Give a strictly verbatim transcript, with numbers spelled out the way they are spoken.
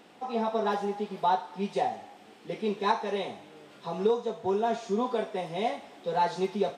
यहाँ पर राजनीति की बात की जाए, लेकिन क्या करें, हम लोग जब बोलना शुरू करते हैं तो राजनीति